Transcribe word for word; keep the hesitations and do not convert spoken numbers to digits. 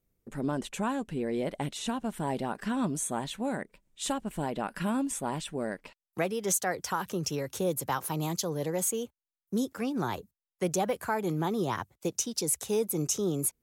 per month trial period at shopify.com slash work. Shopify.com slash work. Ready to start talking to your kids about financial literacy? Meet Greenlight, the debit card and money app that teaches kids and teens